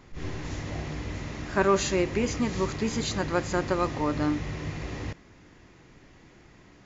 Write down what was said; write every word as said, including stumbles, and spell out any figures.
хорошие песни двухтысячно двадцатого года